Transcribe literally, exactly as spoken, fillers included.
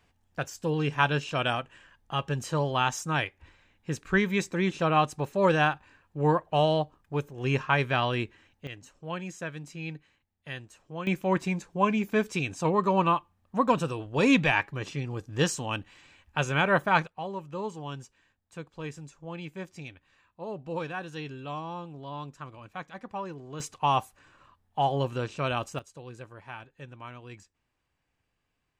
that Stoli had a shutout up until last night. His previous three shutouts before that were all with Lehigh Valley in twenty seventeen and twenty fourteen, twenty fifteen. So we're going on, we're going to the Wayback Machine with this one. As a matter of fact, all of those ones took place in twenty fifteen. Oh boy, that is a long, long time ago. In fact, I could probably list off all of the shutouts that Stoli's ever had in the minor leagues.